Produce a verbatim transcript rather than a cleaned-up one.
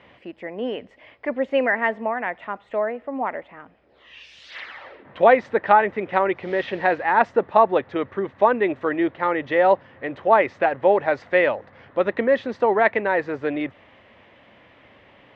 future needs. Cooper Seamer has more on our top story from Watertown. Twice the Coddington County Commission has asked the public to approve funding for a new county jail, and twice that vote has failed. But the commission still recognizes the need